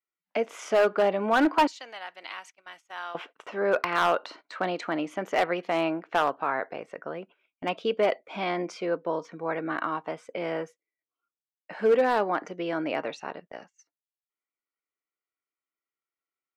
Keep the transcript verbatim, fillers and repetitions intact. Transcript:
It's so good. And one question that I've been asking myself throughout twenty twenty, since everything fell apart, basically, and I keep it pinned to a bulletin board in my office, is who do I want to be on the other side of this?